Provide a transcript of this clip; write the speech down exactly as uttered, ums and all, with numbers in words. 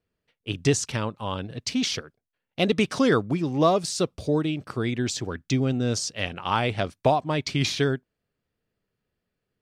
a discount on a t-shirt. And to be clear, we love supporting creators who are doing this, and I have bought my t-shirt.